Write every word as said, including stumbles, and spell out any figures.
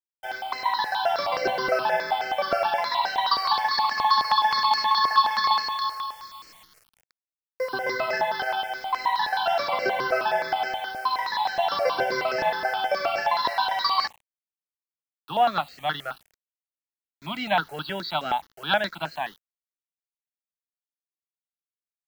ドアが閉まります。無理なご乗車はおやめください。